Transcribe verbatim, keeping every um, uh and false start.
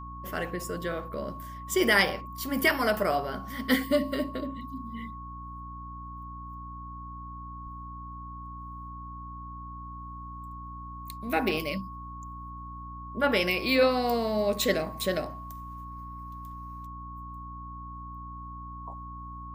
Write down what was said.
fare questo gioco. Sì, dai, ci mettiamo alla prova. Va bene, va bene, io ce l'ho, ce l'ho.